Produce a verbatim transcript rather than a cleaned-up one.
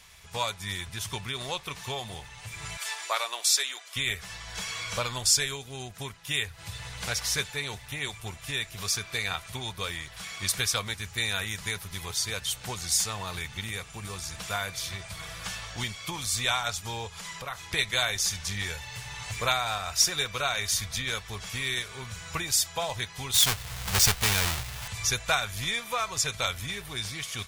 pode descobrir um outro como, para não sei o que, para não sei o, o porquê, mas que você tenha o que, o porquê, que você tenha tudo aí, especialmente tenha aí dentro de você a disposição, a alegria, a curiosidade, o entusiasmo para pegar esse dia, para celebrar esse dia, porque o principal recurso você tem aí. Você está viva, você está vivo, existe o